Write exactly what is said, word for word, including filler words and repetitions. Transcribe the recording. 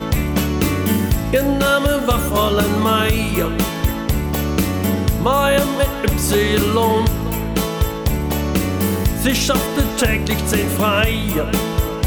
Your name var fallen mig Maja mit Y Sie schaffte täglich zehn frei